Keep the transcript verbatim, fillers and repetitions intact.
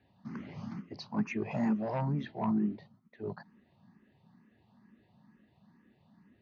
It's what you have always wanted to accomplish.